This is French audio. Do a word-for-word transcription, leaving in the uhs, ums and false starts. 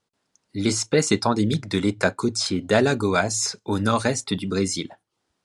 L'espèce est endémique de l'État côtier d'Alagoas au nord-est du Brésil.